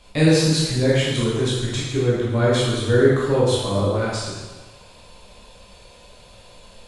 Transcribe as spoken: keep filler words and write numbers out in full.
Edison's connections with this particular device was very close while it lasted.